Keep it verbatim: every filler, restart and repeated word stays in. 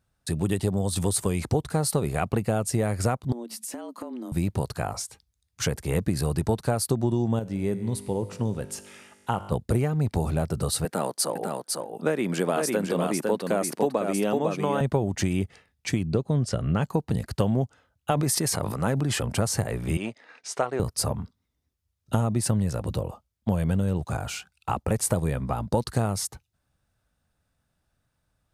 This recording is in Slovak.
si budete môcť vo svojich podcastových aplikáciách zapnúť celkom nový podcast. Všetky epizódy podcastu budú mať jednu spoločnú vec, a to priamy pohľad do sveta otcov. Verím, že vás Verím, tento že nový vás podcast pobaví a možno aj poučí, či dokonca nakopne k tomu, aby ste sa v najbližšom čase aj vy stali otcom. A aby som nezabudol, moje meno je Lukáš a predstavujem vám podcast